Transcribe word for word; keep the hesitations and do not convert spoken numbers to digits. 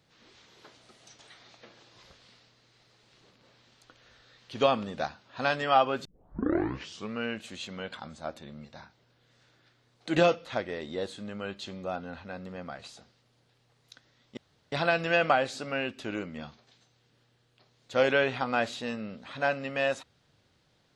기도합니다. 하나님 아버지, 말씀을 주심을 감사드립니다. 뚜렷하게 예수님을 증거하는 하나님의 말씀, 이 하나님의 말씀을 들으며 저희를 향하신 하나님의